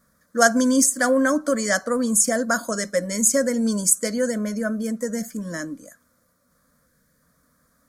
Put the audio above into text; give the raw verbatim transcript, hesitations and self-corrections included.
Lo administra una autoridad provincial bajo dependencia del Ministerio de Medio Ambiente de Finlandia.